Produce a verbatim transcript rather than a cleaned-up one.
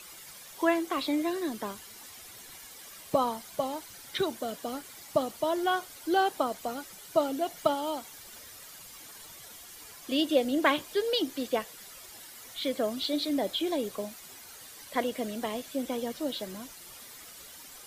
忽然大声嚷嚷道：“粑粑，臭粑粑，粑粑拉拉粑粑，粑了粑！”理解明白，遵命，陛下。侍从深深地鞠了一躬，他立刻明白现在要做什么。